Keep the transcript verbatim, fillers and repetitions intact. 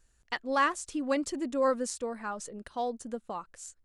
At last he went to the door of the storehouse and called to the fox.